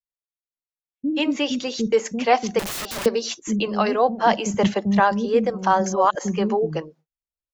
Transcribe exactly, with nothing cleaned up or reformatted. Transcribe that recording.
Hinsichtlich des Kräftegleichgewichts in Europa ist der Vertrag jedenfalls so ausgewogen.